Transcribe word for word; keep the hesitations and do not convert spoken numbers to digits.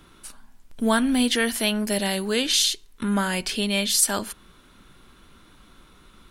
One major thing that I wish my teenage self